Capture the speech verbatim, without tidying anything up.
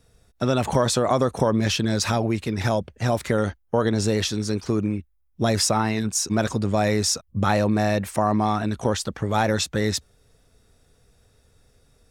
And then, of course, our other core mission is how we can help healthcare organizations, including life science, medical device, biomed, pharma, and of course, the provider space.